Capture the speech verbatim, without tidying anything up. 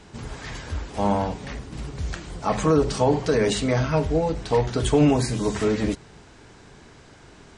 어, 앞으로도 더욱더 열심히 하고 더욱더 좋은 모습으로 보여드리겠습니다.